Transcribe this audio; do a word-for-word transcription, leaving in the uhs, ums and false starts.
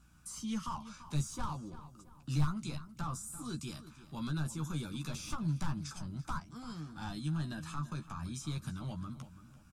七号的下午两点到四点，我们呢就会有一个圣诞崇拜。嗯，呃，因为呢，他会把一些可能我们